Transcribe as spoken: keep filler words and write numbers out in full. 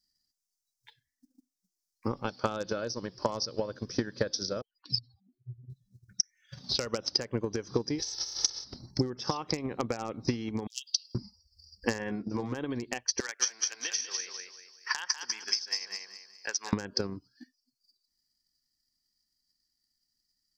Well, I apologize. Let me pause it while the computer catches up. Sorry about the technical difficulties. We were talking about the momentum, and the momentum in the x direction initially has to be the same as momentum